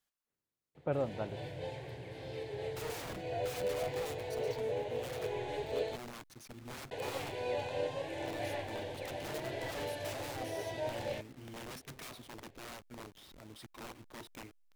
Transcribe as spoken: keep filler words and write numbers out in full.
Perdón, dale. Y en este caso, sobre todo a los, a los psicológicos que